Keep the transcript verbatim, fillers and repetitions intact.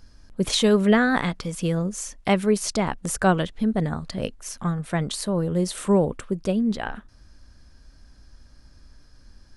With Chauvelin at his heels, every step the Scarlet Pimpernel takes on French soil is fraught with danger.